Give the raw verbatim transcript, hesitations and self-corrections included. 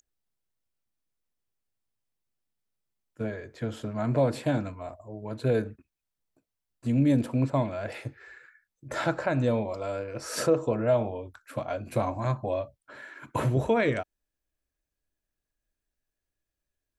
对，就是蛮抱歉的吧，我这迎面冲上来，他看见我了，嘶吼着让我转转还活，我不会呀、